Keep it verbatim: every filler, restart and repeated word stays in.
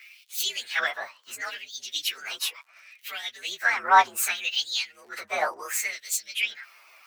Feeling, however, is not of an individual nature, for I believe I am right in saying that any animal with a bell will serve as a madrina.